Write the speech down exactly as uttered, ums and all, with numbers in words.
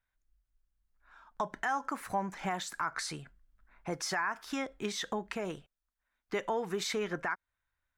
Op elke front heerst actie. Het zaakje is oké. De O W C-redactie